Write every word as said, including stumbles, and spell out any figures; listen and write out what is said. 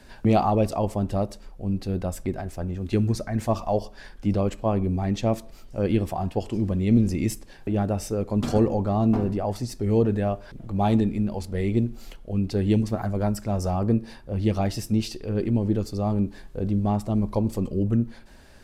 mehr Arbeitsaufwand hat und äh, das geht einfach nicht. Und hier muss einfach auch die deutschsprachige Gemeinschaft äh, ihre Verantwortung übernehmen. Sie ist ja das äh, Kontrollorgan, äh, die Aufsichtsbehörde der Gemeinden in Ostbelgien und äh, hier muss man einfach ganz klar sagen, äh, hier reicht es nicht äh, immer wieder zu sagen, äh, die Maßnahme kommt von oben.